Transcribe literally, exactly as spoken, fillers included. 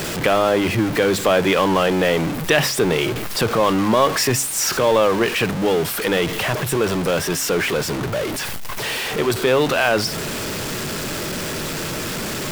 guy who goes by the online name Destiny took on Marxist scholar Richard Wolff in a capitalism versus socialism debate. It was billed as